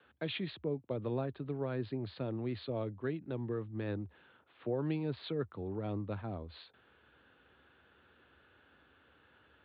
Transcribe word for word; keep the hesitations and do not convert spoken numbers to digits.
As she spoke, by the light of the rising sun, we saw a great number of men forming a circle round the house.